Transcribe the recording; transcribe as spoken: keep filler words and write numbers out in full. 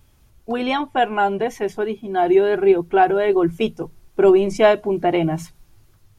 William Fernández es originario de Río Claro de Golfito, provincia de Puntarenas.